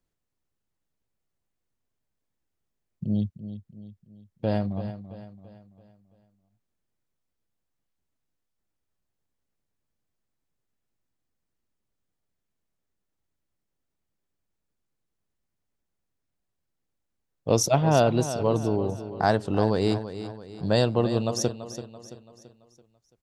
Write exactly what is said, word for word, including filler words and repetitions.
مم. فاهم اه. هو الصراحة لسه برضو عارف اللي هو ايه، مايل برضو لنفس